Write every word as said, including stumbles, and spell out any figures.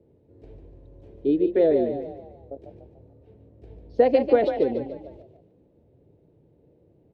Katy Perry. Second question.